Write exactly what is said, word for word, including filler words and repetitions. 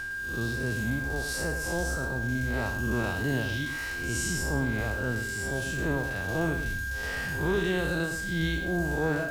aux États-Unis pour sept cent cinquante milliards de dollars d'énergie et six cents milliards d'investissements supplémentaires dans le pays. Volodymyr Zelensky ouvre la